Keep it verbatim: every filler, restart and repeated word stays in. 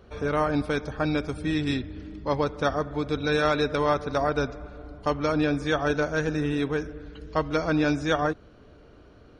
حراء فيتحنث فيه، وهو التعبد الليالي ذوات العدد قبل أن ينزع إلى أهله قبل أن ينزع